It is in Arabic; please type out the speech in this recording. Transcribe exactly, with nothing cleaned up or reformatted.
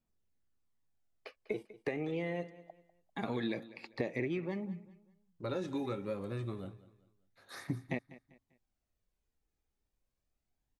التانية أقول لك تقريبا. بلاش جوجل بقى، بلاش جوجل.